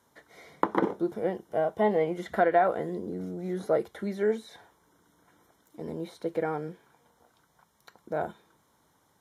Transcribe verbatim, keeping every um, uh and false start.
blueprint uh, pen, and then you just cut it out, and you use like tweezers, and then you stick it on the